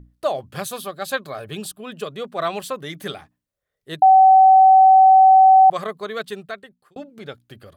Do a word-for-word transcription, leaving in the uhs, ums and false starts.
ତ ଅଭ୍ୟାସ ସକାଶେ ଡ୍ରାଇଭିଂ ସ୍କୁଲ ଯଦିଓ ପରାମର୍ଶ ଦେଇଥିଲା, ଏ ବ୍ୟବହାର କରିବା ଚିନ୍ତାଟି ଖୁବ୍ ବିରକ୍ତିକର।